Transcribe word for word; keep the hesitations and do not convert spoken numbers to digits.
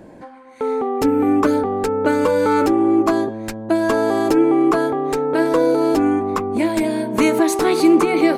Ja, ja, wir versprechen dir hier